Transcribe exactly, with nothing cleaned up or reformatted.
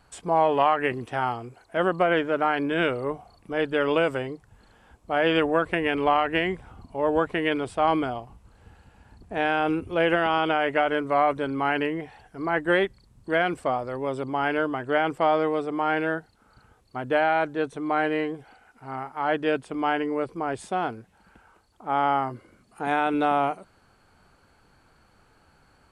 Small logging town. Everybody that I knew made their living by either working in logging or working in the sawmill. And later on I got involved in mining, and my great-grandfather was a miner, my grandfather was a miner, my dad did some mining, uh, I did some mining with my son. Uh, and uh,